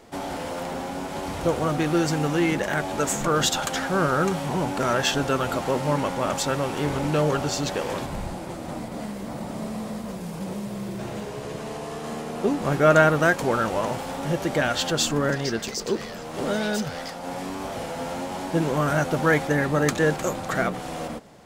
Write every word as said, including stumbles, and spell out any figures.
Don't want to be losing the lead after the first turn. Oh god, I should have done a couple of warm-up laps. I don't even know where this is going. Ooh, I got out of that corner well. I hit the gas just where I needed to. Ooh, and didn't want to have to brake there, but I did. Oh crap.